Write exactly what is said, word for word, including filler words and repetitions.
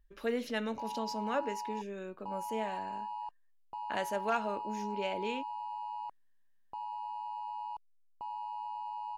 Je prenais finalement confiance en moi parce que je commençais à, à savoir où je voulais aller.